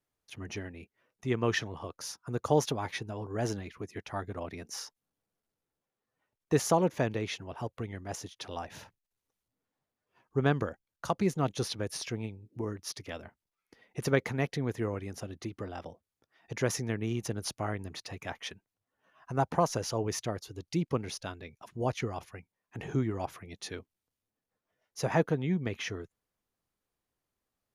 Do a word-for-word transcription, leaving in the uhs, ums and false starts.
customer journey, the emotional hooks, and the calls to action that will resonate with your target audience. This solid foundation will help bring your message to life. Remember, copy is not just about stringing words together. It's about connecting with your audience on a deeper level, addressing their needs and inspiring them to take action. And that process always starts with a deep understanding of what you're offering and who you're offering it to. So how can you make sure